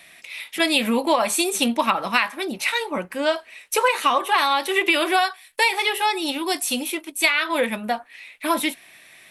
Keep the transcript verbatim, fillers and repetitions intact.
说你如果心情不好的话，他说你唱一会儿歌就会好转哦。就是比如说，对，他就说你如果情绪不佳或者什么的，然后我就。